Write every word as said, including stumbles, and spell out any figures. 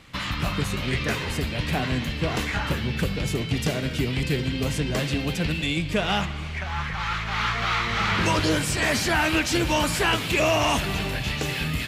앞에서 있다고 생각하는가 결국 겉가속 기타는 기억이 되는 것을 알지 못하는 네가 모든 세상을 집어삼켜